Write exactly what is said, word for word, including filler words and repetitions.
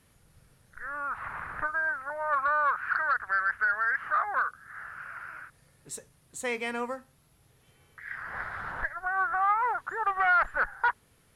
Say, say again, over.